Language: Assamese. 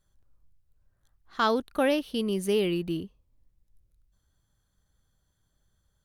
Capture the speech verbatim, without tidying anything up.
সাউৎ কৰে সি নিজে এৰি দি